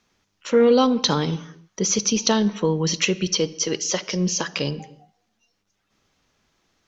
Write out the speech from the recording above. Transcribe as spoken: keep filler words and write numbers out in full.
For a long time, the city's downfall was attributed to its second sacking.